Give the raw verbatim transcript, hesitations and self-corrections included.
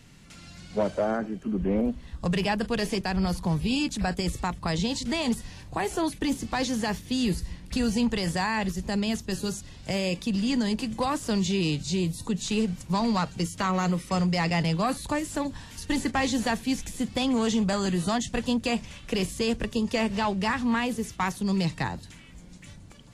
Boa tarde, tudo bem? Obrigada por aceitar o nosso convite, bater esse papo com a gente. Denis, quais são os principais desafios que os empresários e também as pessoas é, que lidam e que gostam de, de discutir, vão estar lá no Fórum B H Negócios, quais são os principais desafios que se tem hoje em Belo Horizonte para quem quer crescer, para quem quer galgar mais espaço no mercado?